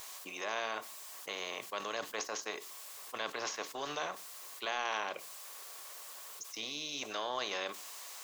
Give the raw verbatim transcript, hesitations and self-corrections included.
actividad. Eh, cuando una empresa se una empresa se funda, claro, sí, no, y además